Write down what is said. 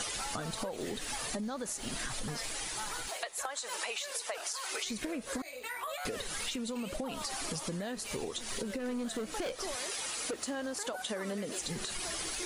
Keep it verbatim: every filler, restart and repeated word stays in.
I'm told, another scene happened. At sight of the patient's face, which she's very frightened. Good. She was on the point, as the nurse thought, of going into a fit. But Turner stopped her in an instant.